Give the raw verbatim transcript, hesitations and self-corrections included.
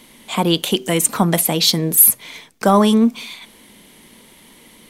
How do you keep those conversations going?